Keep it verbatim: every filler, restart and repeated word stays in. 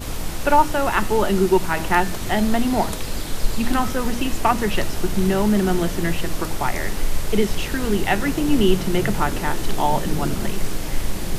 but also Apple and Google Podcasts, and many more. You can also receive sponsorships with no minimum listenership required. It is truly everything you need to make a podcast all in one place.